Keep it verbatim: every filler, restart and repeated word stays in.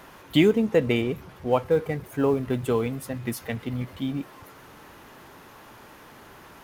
During the day, water can flow into joints and discontinuity.